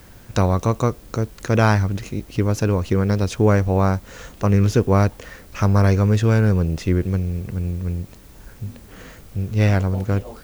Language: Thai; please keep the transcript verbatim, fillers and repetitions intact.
แต่ว่าก็ก็ก็ก็ได้ครับคิดว่าสะดวกคิดว่าน่าจะช่วยเพราะว่าตอนนี้รู้สึกว่าทำอะไรก็ไม่ช่วยเลยเหมือนชีวิตมันมันมันแย่แล้วมันก็